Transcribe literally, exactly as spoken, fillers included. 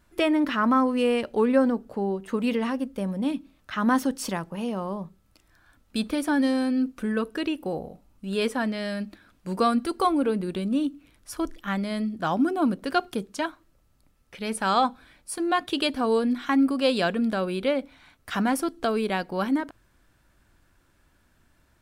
때는 가마 위에 올려놓고 조리를 하기 때문에 가마솥이라고 해요. 밑에서는 불로 끓이고 위에서는 무거운 뚜껑으로 누르니 솥 안은 너무너무 뜨겁겠죠? 그래서 숨막히게 더운 한국의 여름 더위를 가마솥 더위라고 하나 봐요.